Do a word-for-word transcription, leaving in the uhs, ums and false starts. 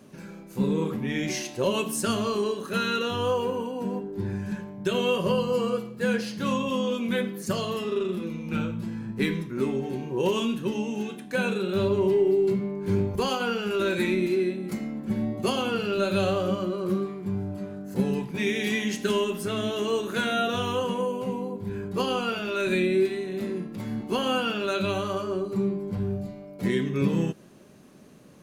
Volg nicht op solche Lob, da hat der Sturm im Zorne im Blum und Hut geraubt. Valerie, Valera, volg nicht op solche Lob, Valerie, Valera, im Blum.